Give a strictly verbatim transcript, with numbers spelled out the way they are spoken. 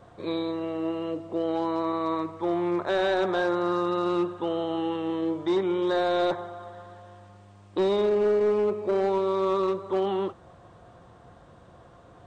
إن كنتم آمنتم بالله إن كنتم